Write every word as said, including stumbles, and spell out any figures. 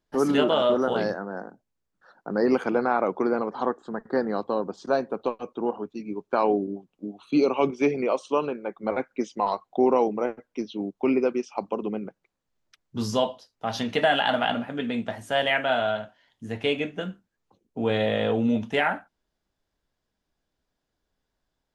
حاسس هتقول الرياضه هتقول انا قويه. انا انا ايه اللي خلاني اعرق كل ده؟ انا بتحرك في مكاني يعتبر، بس لا، انت بتقعد تروح وتيجي وبتاع و... وفي ارهاق ذهني اصلا انك مركز مع الكوره ومركز، وكل ده بيسحب برضو منك. بالظبط، عشان كده لا، انا انا بحب البنج، بحسها لعبه ذكيه جدا و... وممتعه.